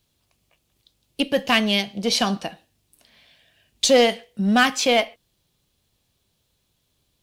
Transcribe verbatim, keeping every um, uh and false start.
I pytanie dziesiąte. Czy macie